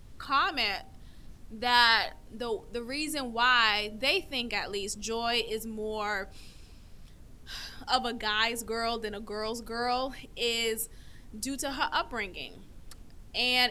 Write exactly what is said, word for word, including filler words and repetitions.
comment that the the reason why they think, at least, Joy is more of a guy's girl than a girl's girl is due to her upbringing. And